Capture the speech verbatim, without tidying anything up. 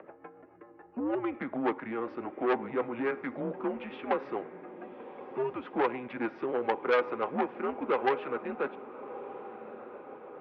O homem pegou a criança no colo e a mulher pegou o cão de estimação. Todos correm em direção a uma praça na rua Franco da Rocha na tentativa...